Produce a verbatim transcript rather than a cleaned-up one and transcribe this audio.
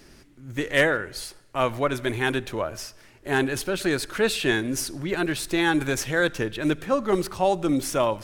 the heirs of what has been handed to us. And especially as Christians, we understand this heritage. And the Pilgrims called themselves